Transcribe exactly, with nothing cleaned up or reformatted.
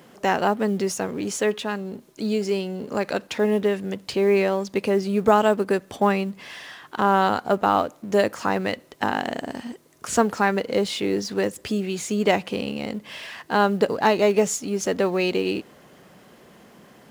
that up and do some research on using like alternative materials, because you brought up a good point uh, about the climate, uh, some climate issues with P V C decking, and um, the, I, I guess you said the way they